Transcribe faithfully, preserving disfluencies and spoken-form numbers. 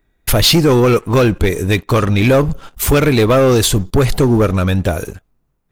fallido gol- golpe de Kornilov fue relevado de su puesto gubernamental.